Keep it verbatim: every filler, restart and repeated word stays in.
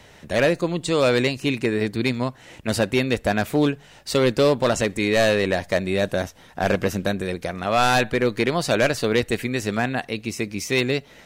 Te agradezco mucho a Belén Gil, que desde Turismo nos atiende, están a full, sobre todo por las actividades de las candidatas a representantes del carnaval, pero queremos hablar sobre este fin de semana equis equis ele,